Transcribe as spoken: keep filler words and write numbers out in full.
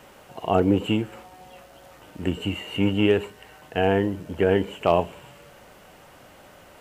Army Chief, the C G S and Joint Staff